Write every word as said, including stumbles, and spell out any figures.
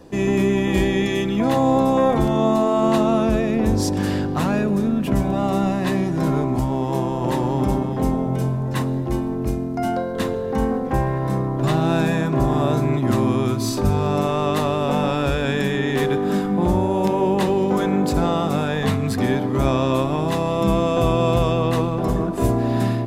In your eyes, I will dry them all. I'm on your side. Oh, when times get rough.